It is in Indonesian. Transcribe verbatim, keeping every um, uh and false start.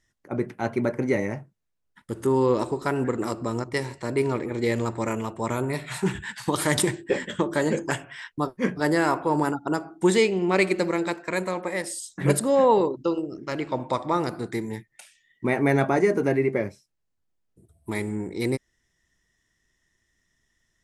akibat kerja ya. Betul, aku kan burnout banget ya. Tadi ngerjain laporan-laporan ya. makanya makanya makanya aku sama anak-anak pusing. Mari kita berangkat ke rental P S. Let's go. Tung tadi kompak banget tuh timnya. Main, main apa aja tuh tadi di P S? Main ini